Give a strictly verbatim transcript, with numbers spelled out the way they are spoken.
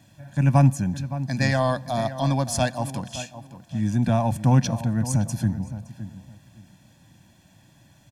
relevant sind. And they are uh, on the website auf Deutsch. Die sind da auf Deutsch auf der Website zu finden.